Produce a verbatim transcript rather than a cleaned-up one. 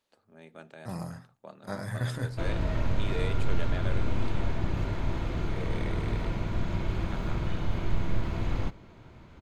Me di cuenta en ese Ah, momento, cuando, cuando ah, empecé. Y de hecho llamé a la aerolínea. Eh, ajá.